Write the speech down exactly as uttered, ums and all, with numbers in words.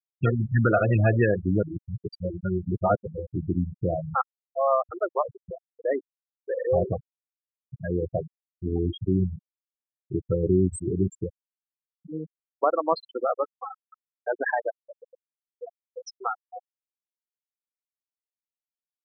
يعني بتحب الاغاني الهاديه بجد اللي بتاعتك في الجديد يعني. آه، عندك وقت رايق. اه طبعا. ايوه طبعا. وشيرين وفيروز واليسا. بره مصر بقى بسمع كذا حاجه، بسمع